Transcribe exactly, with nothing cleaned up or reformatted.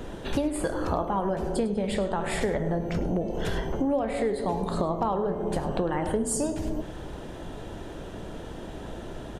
因此核爆论渐渐受到世人的瞩目。若是从核爆论角度来分析，